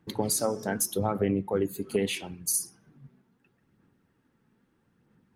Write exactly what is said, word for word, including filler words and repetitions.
consultants to have any qualifications.